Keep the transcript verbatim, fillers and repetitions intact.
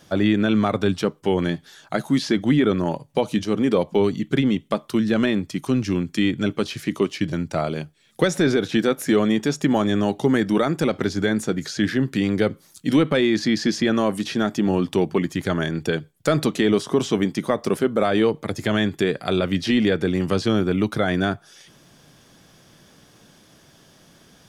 lì nel Mar del Giappone, a cui seguirono pochi giorni dopo i primi pattugliamenti congiunti nel Pacifico occidentale. Queste esercitazioni testimoniano come durante la presidenza di Xi Jinping i due paesi si siano avvicinati molto politicamente, tanto che lo scorso ventiquattro febbraio, praticamente alla vigilia dell'invasione dell'Ucraina,